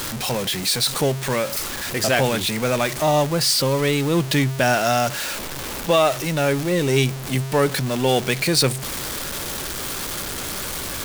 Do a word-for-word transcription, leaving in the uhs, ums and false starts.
apologies, just corporate exactly. apology, where they're like, oh, we're sorry, we'll do better. But, you know, really, you've broken the law because of